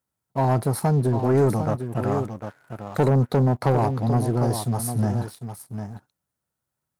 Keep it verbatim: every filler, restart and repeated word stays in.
ああ、じゃあああ、じゃあさんじゅうごユーロだった35ユーら、ロだったら、トロントのタトワーとロントのタ同じぐらいしワーとますね。同じぐらいしますね。